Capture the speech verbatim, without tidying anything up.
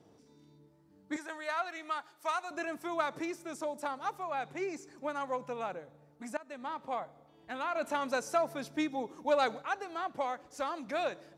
Because in reality, my father didn't feel at peace this whole time. I felt at peace when I wrote the letter because I did my part. And a lot of times as selfish people, we're like, I did my part, so I'm good.